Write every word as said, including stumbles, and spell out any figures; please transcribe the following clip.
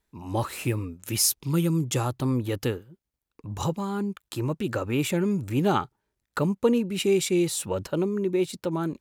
मह्यं विस्मयं जातं यत् भवान् किमपि गवेषणं विना कम्पनीविशेषे स्वधनं निवेशितवान् इति।